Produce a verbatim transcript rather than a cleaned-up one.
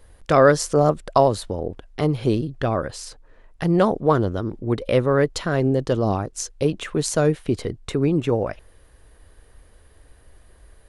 Doris loved Oswald, and he Doris, and not one of them would ever attain the delights each was so fitted to enjoy.